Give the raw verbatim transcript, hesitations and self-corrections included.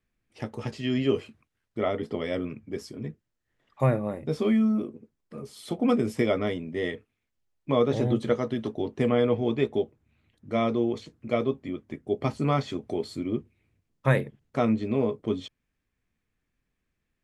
ひゃくはちじゅう以上ぐらいある人がやるんですよね。はいはい。で、そういう、そこまでの背がないんで、まあ私はどちらかというと、こう手前の方で、こう、ガードをし、ガードって言って、こうパス回しをこうするはい。感じのポジション